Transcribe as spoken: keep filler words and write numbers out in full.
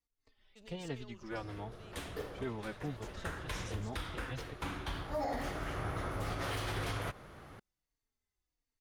Quel est l'avis du Gouvernement? Je vais vous répondre très précisément et respectueusement.